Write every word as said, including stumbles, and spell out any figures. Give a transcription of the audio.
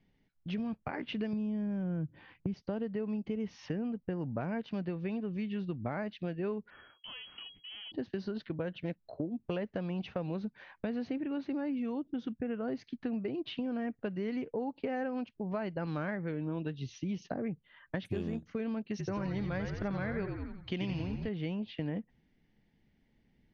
de uma parte da minha história de eu me interessando pelo Batman, de eu vendo vídeos do Batman, de eu... Muitas pessoas que o Batman é completamente famoso, mas eu sempre gostei mais de outros super-heróis que também tinham na época dele, ou que eram, tipo, vai, da Marvel e não da D C, sabe? Acho que eu Sim. sempre fui numa questão ali mais pra Marvel, que nem muita gente, né?